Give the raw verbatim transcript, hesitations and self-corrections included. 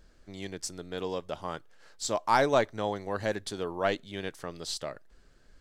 units in the middle of the hunt. So I like knowing we're headed to the right unit from the start.